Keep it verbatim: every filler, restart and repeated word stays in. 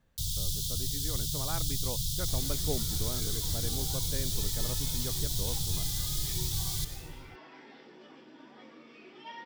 questa decisione. Insomma, l'arbitro certo ha un bel compito, eh, deve stare molto attento perché avrà tutti gli occhi addosso, ma